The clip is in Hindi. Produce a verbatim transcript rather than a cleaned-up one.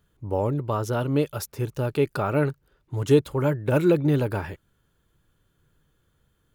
बॉन्ड बाज़ार में अस्थिरता के कारण मुझे थोड़ा डर लगने लगा है।